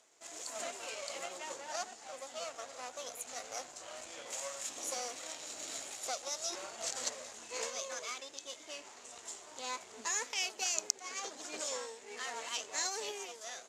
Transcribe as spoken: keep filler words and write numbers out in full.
Over here, but I think it's good though. So, is that yummy? We're waiting on Addie to get here? Yeah. I'll hurt it. Alright. I'll hurt it.